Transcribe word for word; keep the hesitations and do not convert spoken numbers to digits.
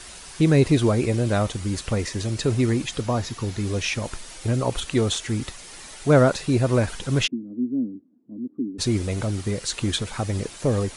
He made his way in and out of these places until he reached a bicycle dealer's shop in an obscure street, whereat he had left a machine of his own on the previous evening under the excuse of having it thoroughly